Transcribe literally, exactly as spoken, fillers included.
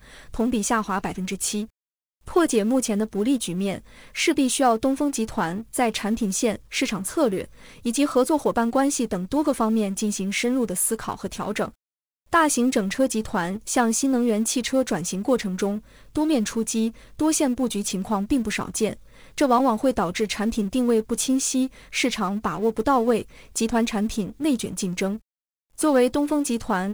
同比下滑 百分之七。破解目前的不利局面，势必需要东风集团在产品线、市场策略以及合作伙伴关系等多个方面进行深入的思考和调整。大型整车集团向新能源汽车转型过程中，多面出击、多线布局情况并不少见，这往往会导致产品定位不清晰、市场把握不到位，集团产品内卷竞争。作为东风集团